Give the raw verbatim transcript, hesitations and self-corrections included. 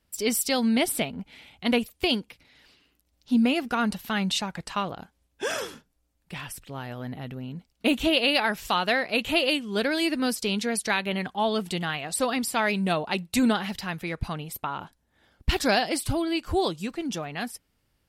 is still missing, and I think he may have gone to find Shakatala. Gasped Lyle and Edwin. A K A our father, A K A literally the most dangerous dragon in all of Denaya. So I'm sorry, no, I do not have time for your pony spa. Petra is totally cool. You can join us.